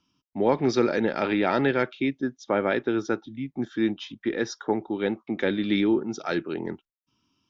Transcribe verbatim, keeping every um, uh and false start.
Morgen soll eine Ariane-Rakete zwei weitere Satelliten für den G P S-Konkurrenten Galileo ins All bringen.